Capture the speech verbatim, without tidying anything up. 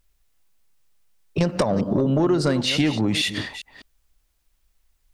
Então, o Muros Antigos